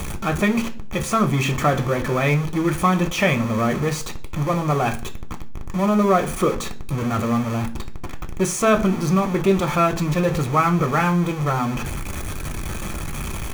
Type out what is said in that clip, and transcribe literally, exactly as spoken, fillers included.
I think if some of you should try to break away, you would find a chain on the right wrist and one on the left, one on the right foot and another on the left. This serpent does not begin to hurt until it has wound around and round.